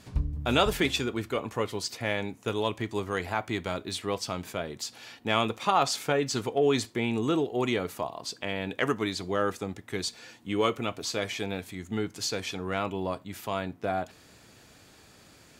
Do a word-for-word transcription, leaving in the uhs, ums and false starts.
Another feature that we've got in Pro Tools ten that a lot of people are very happy about is real-time fades. Now in the past, fades have always been little audio files, and everybody's aware of them because you open up a session, and if you've moved the session around a lot, you find that